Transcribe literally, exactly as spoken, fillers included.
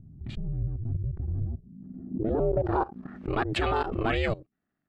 విలంబిత, మధ్యమ మరియు